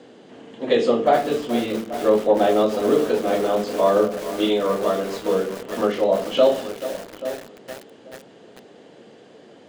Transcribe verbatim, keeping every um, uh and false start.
Okay, so in practice, we drove four mag mounts on a roof because mag mounts are meeting our requirements for commercial off-the-shelf.